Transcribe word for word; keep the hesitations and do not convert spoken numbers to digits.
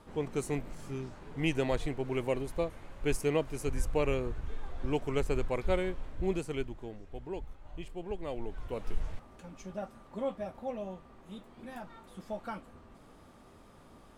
Cont că sunt mii de mașini pe bulevardul ăsta, peste noapte să dispară locurile astea de parcare, unde să le ducă omul? Pe bloc? Nici pe bloc n-au loc toate. Cam ciudat. Grope acolo, e prea sufocant.